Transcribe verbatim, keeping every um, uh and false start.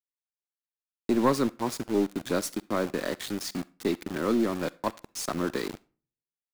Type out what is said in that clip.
It was impossible to justify the actions he'd taken early on that hot summer day.